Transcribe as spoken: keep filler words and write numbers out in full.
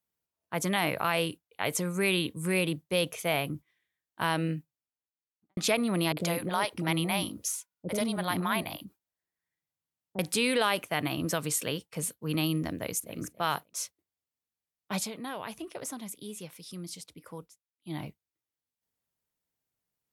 I don't know. I it's a really, really big thing. Um, genuinely, I don't like many names. I don't even like my name. I do like their names, obviously, because we name them those things. But I don't know. I think it was sometimes easier for humans just to be called, you know,